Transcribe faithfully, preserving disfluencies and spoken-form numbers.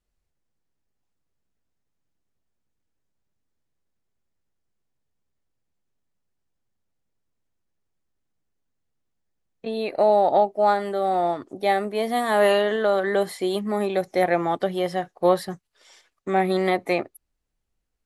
Sí, o, o cuando ya empiezan a ver lo- los sismos y los terremotos y esas cosas. Imagínate.